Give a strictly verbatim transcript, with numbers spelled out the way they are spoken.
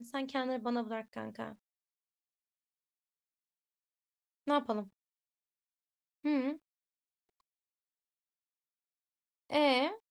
Sen kendini bana bırak kanka. Ne yapalım? Hı. E